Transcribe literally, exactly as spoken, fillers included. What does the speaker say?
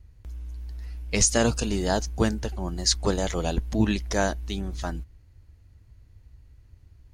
Esta localidad cuenta con una escuela rural pública de infantil.